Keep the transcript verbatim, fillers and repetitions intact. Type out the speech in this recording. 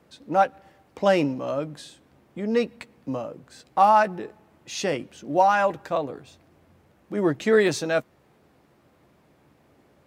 Not plain mugs, unique mugs, odd shapes, wild colors. We were curious enough